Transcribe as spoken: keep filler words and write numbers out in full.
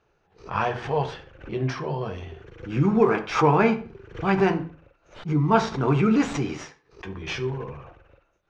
I fought in Troy. You were at Troy? Why then, you must know Ulysses. To be sure.